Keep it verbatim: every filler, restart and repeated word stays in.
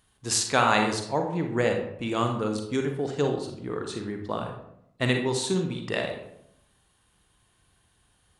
"The sky is already red beyond those beautiful hills of yours," he replied, "and it will soon be day."